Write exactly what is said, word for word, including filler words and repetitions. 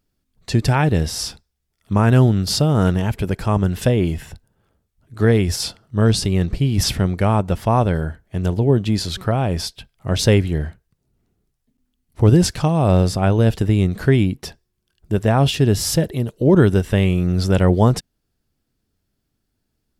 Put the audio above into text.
To Titus, mine own son after the common faith, grace, mercy, and peace from God the Father and the Lord Jesus Christ, our Savior. For this cause I left thee in Crete, that thou shouldest set in order the things that are wanting